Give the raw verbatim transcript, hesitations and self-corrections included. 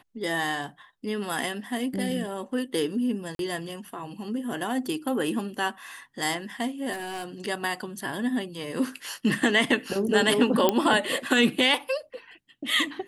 Dạ, nhưng mà em thấy cái Ừ. ờ, khuyết điểm khi mà đi làm văn phòng, không biết hồi đó chị có bị không ta, là em thấy ờ, drama công sở nó hơi nhiều nên em Đúng nên đúng đúng. em cũng hơi hơi ghét.